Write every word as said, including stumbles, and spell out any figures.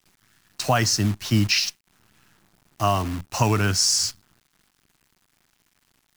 twice impeached um, POTUS